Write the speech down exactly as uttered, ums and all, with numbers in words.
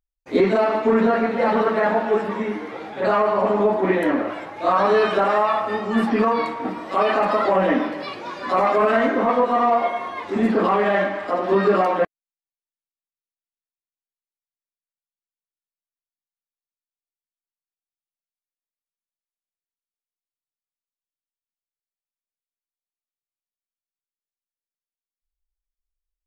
এটা পুলিশরা কিন্তু আসলে ব্যাপক পরিস্থিতি এটা আমরা অনুভব করি নাই আমরা। আমাদের যারা পুলিশ ছিল তারা কাজটা করে নাই, তারা করে নাই হয়তো তারা জিনিসটা ভাবে নাই, তারা ধৈর্য লাভ নেই।